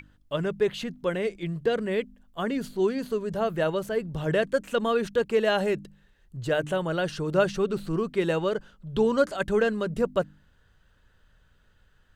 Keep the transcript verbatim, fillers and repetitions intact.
अनपेक्षितपणे इंटरनेट आणि सोयीसुविधा व्यावसायिक भाड्यातच समाविष्ट केल्या आहेत, ज्याचा मला शोधाशोध सुरू केल्यावर दोनच आठवड्यांमध्ये पत्ता